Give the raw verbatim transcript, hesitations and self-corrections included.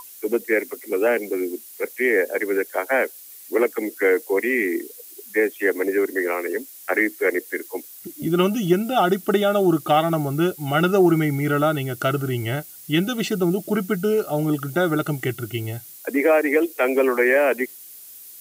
விபத்து ஏற்பட்டுள்ளதா என்பது பற்றி அறிவதற்காக விளக்கம் கோரி தேசிய மனித உரிமைகள் ஆணையம் அறிவிப்பு அனுப்பியிருக்கும். இதுல வந்து எந்த அடிப்படையான ஒரு காரணம் வந்து மனித உரிமை மீறலா நீங்க கருதுறீங்க? எந்த விஷயத்த வந்து குறிப்பிட்டு அவங்ககிட்ட விளக்கம் கேட்டிருக்கீங்க? அதிகாரிகள் தங்களுடைய அதி